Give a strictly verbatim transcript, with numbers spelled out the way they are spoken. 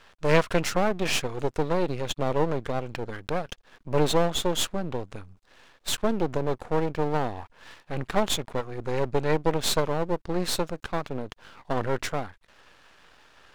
They have contrived to show that the lady has not only got into their debt, but has also swindled them, swindled them according to law, and consequently they have been able to set all the police of the continent on her track.